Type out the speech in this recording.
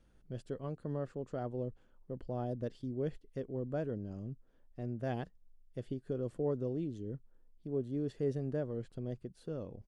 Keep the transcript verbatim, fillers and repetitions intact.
Mister Uncommercial Traveler replied that he wished it were better known, and that, if he could afford the leisure, he would use his endeavors to make it so.